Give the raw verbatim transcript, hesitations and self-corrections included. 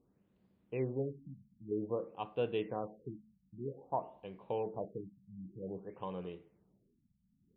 Asian cities wavered after data showed both hot and cold patterns in the Chinese economy.